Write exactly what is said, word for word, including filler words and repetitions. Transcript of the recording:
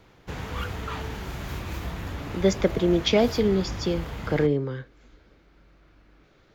достопримечательности крыма